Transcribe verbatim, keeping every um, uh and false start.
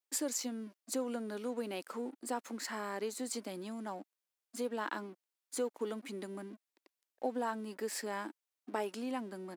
बोसोरसिम जौ लोंनो लुबैनायखौ जाफुंसारै जुजिनायनि उनाव जेब्ला आं जौखौ लोंफिनदोंमोन, अब्ला आंनि गोसोआ बायग्लिलांदोंमोन।